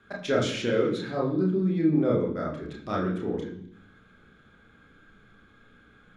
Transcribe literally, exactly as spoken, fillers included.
That just shows how little you know about it, I retorted.